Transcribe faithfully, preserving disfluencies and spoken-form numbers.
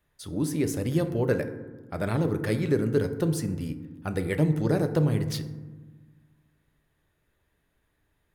ஊசிய சரியா போடல, அதனால அவர் கையில இருந்து ரத்தம் சிந்தி அந்த இடம் பூரா ரத்தமாயிடுச்சு.